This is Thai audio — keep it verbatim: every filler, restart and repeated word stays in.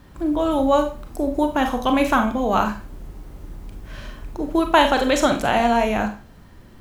มันก็รู้ว่ากูพูดไปเขาก็ไม่ฟังป่ะวะกูพูดไปเขาจะไม่สนใจอะไรอะ